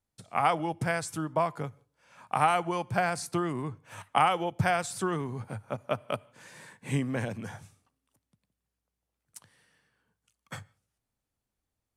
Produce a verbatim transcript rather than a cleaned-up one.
I will pass through Baca. I will pass through. I will pass through. Amen.